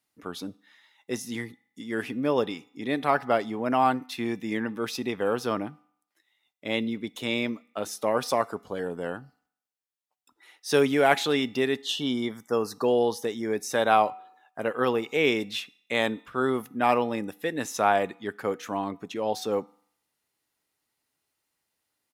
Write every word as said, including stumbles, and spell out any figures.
person, is your your humility. You didn't talk about, you went on to the University of Arizona and you became a star soccer player there. So you actually did achieve those goals that you had set out at an early age and proved not only in the fitness side your coach wrong, but you also